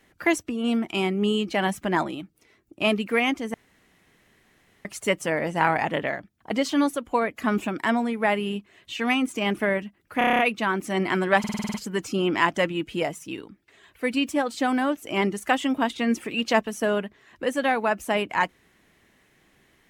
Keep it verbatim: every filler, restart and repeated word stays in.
Chris Beam, and me, Jenna Spinelli. Andy Grant is Mark Stitzer is our editor. Additional support comes from Emily Reddy, Shireen Stanford, Craig Johnson, and the rest of the team at W P S U. For detailed show notes and discussion questions for each episode, visit our website at